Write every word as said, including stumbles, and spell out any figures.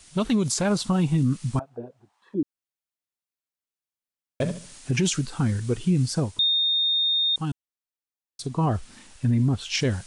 Nothing would satisfy him but that the two had just retired, but he himself finally a cigar, and they must share it.